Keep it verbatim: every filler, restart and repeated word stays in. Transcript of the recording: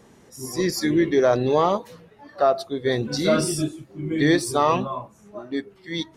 six rue de la Noire, quatre-vingt-dix, deux cents, Le Puy